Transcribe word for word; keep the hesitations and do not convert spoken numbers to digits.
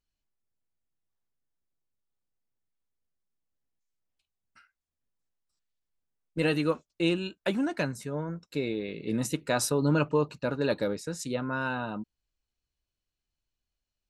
Mira, digo, el, hay una canción que en este caso no me la puedo quitar de la cabeza, se llama